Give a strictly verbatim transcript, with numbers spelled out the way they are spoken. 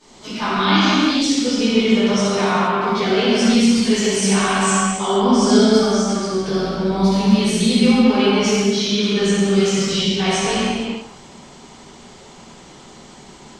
ficar mais difícil para os líderes da tua Sorocaba, porque além dos riscos presenciais, há alguns anos nós estamos lutando com um monstro invisível, porém destrutivo das influências digitais.